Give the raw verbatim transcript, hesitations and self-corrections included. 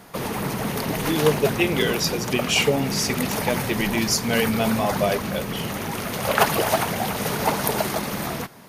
Use of the fingers has been shown to significantly reduce marine mammal bycatch.